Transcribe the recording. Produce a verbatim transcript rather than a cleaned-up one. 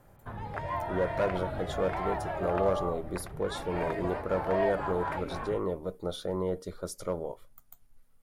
Я также хочу ответить на ложные, беспочвенные и неправомерные утверждения в отношении этих островов.